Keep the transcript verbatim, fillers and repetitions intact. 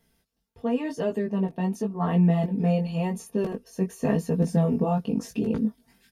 Players other than offensive linemen may enhance the success of a zone blocking scheme.